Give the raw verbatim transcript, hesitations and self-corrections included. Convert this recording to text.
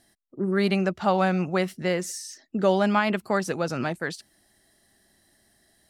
reading the poem with this goal in mind. Of course, it wasn't my first